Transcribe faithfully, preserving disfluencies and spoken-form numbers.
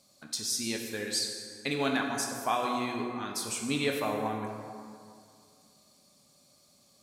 to see if there's anyone that wants to follow you on social media, follow along with